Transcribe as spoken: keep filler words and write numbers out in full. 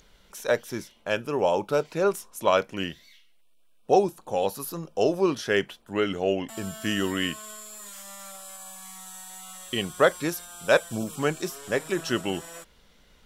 x-axis and the router tilts slightly. Both causes an oval-shaped drill hole in theory. In practice, that movement is negligible.